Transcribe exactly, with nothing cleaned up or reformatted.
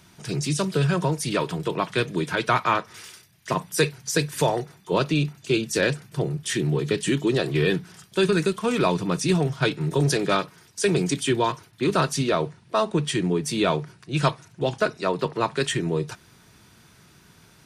停止針對香港自由同獨立嘅媒體打壓，立即釋放嗰一啲記者同傳媒嘅主管人員，對佢哋嘅拘留同埋指控係唔公正㗎。聲明接住話，表達自由包括傳媒自由以及獲得由獨立嘅傳媒